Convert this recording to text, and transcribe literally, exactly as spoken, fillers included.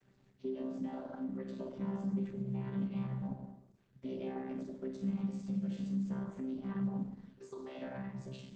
He knows no unbridgeable chasm between man and animal. The arrogance with which man distinguishes himself from the animal is the later acquisition